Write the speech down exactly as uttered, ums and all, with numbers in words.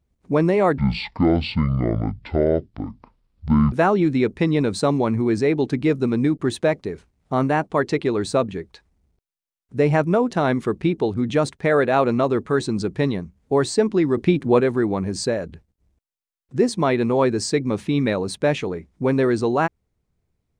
When they are discussing on a topic, they value the opinion of someone who is able to give them a new perspective on that particular subject. They have no time for people who just parrot out another person's opinion or simply repeat what everyone has said. This might annoy the Sigma female, especially when there is a lack